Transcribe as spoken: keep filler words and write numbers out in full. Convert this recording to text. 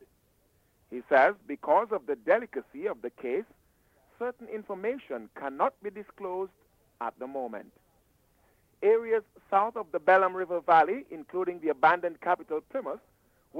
He says because of the delicacy of the case, certain information cannot be disclosed at the moment. Areas south of the Bellam River Valley, including the abandoned capital Plymouth,